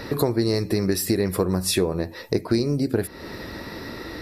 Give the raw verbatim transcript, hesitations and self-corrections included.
È conveniente investire in formazione e quindi preferisco